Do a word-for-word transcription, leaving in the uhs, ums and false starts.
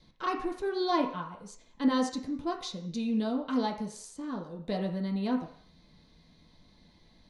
I prefer light eyes, and as to complexion, do you know, I like a sallow better than any other.